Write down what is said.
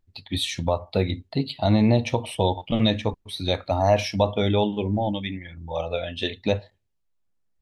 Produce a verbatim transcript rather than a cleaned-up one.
Gittik biz Şubat'ta gittik. Hani ne çok soğuktu ne çok sıcaktı. Her Şubat öyle olur mu onu bilmiyorum bu arada öncelikle.